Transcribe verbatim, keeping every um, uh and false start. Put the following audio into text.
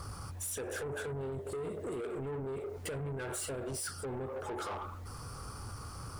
Cette fonctionnalité est nommée Terminal Service Remote Program.